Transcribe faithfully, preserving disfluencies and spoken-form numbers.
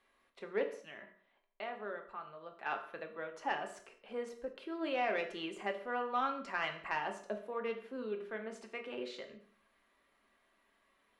To Ritzner, ever upon the lookout for the grotesque, his peculiarities had for a long time past afforded food for mystification.